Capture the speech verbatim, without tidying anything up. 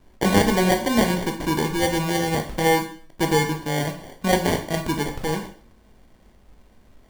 The husband let the money for Peter, who had been kneeling outside the day before, and had not emptied his purse.